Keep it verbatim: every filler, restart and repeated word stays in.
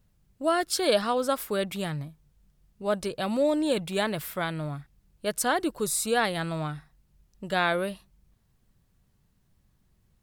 Waakye yɛ Hausafo aduane. Wɔde ɛmo ne aduane fra no a. Yɛtaa de kosua a yɛanoa. Gare.